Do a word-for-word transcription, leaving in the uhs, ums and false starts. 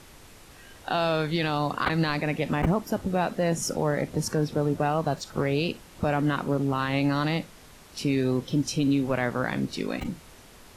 of, you know, I'm not going to get my hopes up about this, or if this goes really well, that's great, but I'm not relying on it to continue whatever I'm doing.